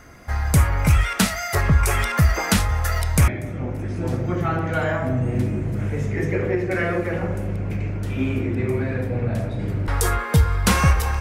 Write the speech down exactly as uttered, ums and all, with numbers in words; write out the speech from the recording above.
सबको शांत कराया। इसके इसके फेस पे डायलॉग क्या था कि देखो मेरे फोन आया।